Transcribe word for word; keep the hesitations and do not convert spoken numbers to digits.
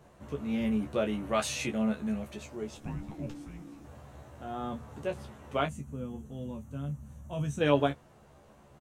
putting the anti-bloody rust shit on it, and then I've just re-sprayed the whole thing. Um, but that's basically all, all I've done. Obviously I'll whack